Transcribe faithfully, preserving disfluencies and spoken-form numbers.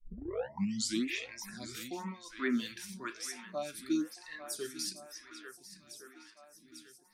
Musicians have a formal agreement for the supply of goods and services.